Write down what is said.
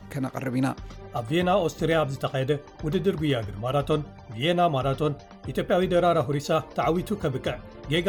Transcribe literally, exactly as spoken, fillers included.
كنقرب ኢና ኣብ ቪየና ኦስትሪያ ኣብ ዝተኻየደ ውድድር ጉያ እግሪ ማራቶን ቪየና ማራቶን ኢትዮጵያዊ ደራራ ሁሪሳ ተዓዊቱ ከብቅዕ ጌጋ